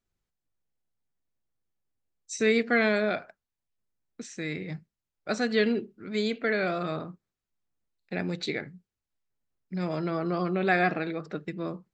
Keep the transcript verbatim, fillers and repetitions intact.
Sí, pero sí. O sea, yo n- vi, pero era muy chica. No, no, no, no le agarré el gusto, tipo.